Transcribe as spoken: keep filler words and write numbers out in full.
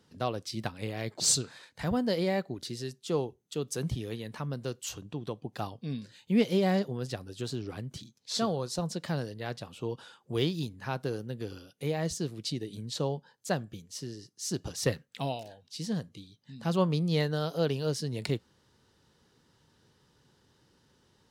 到了几档 A I 股，是台湾的 A I 股其实就就整体而言他们的纯度都不高，嗯，因为 A I 我们讲的就是软体，像我上次看了人家讲说微影它的那个 A I 伺服器的营收占比是 百分之四 哦，其实很低，嗯，他说明年呢二零二四年可以